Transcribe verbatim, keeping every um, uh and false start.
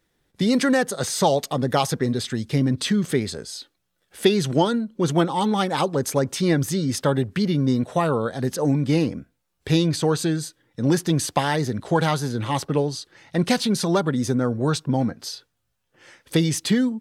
The internet's assault on the gossip industry came in two phases. Phase one was when online outlets like T M Z started beating the Inquirer at its own game, paying sources, enlisting spies in courthouses and hospitals, and catching celebrities in their worst moments. Phase two